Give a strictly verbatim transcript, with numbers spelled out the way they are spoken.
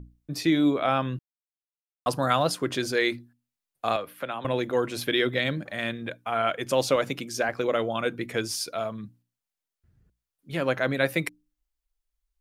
into um, Miles Morales, which is a uh, phenomenally gorgeous video game, and uh, it's also, I think, exactly what I wanted because, um, yeah, like I mean, I think